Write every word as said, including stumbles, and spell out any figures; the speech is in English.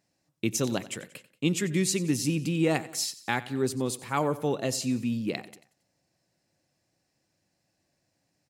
It's electric. Introducing the Z D X, Acura's most powerful S U V yet.